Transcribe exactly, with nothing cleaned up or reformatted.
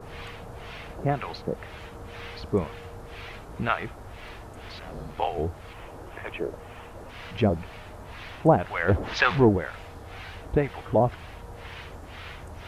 candlestick, spoon, knife, salad bowl, pitcher, jug, flatware, silverware, tablecloth,